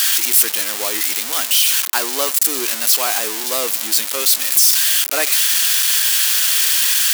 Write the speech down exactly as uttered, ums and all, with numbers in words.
to eat for dinner while you're eating lunch. I love food, and that's why I love using Postmates. But I